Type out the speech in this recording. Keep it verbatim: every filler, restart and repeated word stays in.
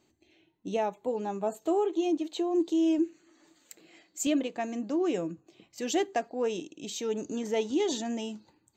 Я в полном восторге, девчонки. Всем рекомендую. Сюжет такой еще не заезженный.